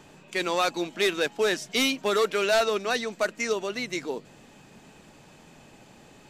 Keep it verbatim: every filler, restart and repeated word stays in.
que no va a cumplir después. Y por otro lado, no hay un partido político.